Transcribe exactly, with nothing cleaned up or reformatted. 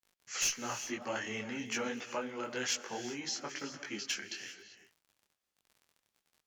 Fshnathi Bahini joined Bangladesh Police after the peace treaty.